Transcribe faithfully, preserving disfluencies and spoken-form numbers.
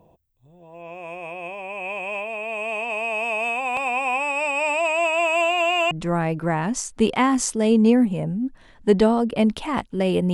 Dry grass, the ass lay near him, the dog and cat lay in the